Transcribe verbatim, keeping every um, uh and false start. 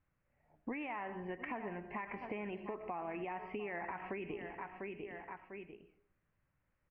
Riaz is a cousin of Pakistani footballer Yasir Afridi. Afridi. Afridi.